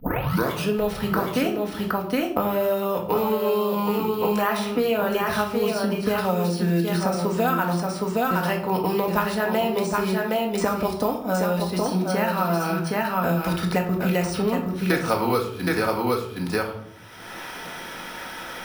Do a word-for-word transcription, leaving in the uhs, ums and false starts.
largement fréquenté. fréquenté. Euh, on, on, on a achevé euh, les travaux au cimetière euh, de, de Saint-Sauveur. Alors Saint-Sauveur, c'est vrai qu'on n'en parle jamais, mais c'est jamais, mais c'est important. Euh, c'est important. Ce cimetière, euh, cimetière euh, pour toute la population. Quels travaux à ce cimetière?